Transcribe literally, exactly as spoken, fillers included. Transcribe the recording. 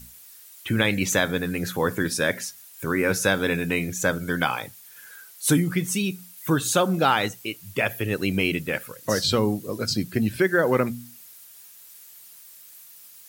two ninety-seven in innings four through six, three oh seven in innings seven through nine. So you could see for some guys, it definitely made a difference. All right, so uh, let's see. Can you figure out what I'm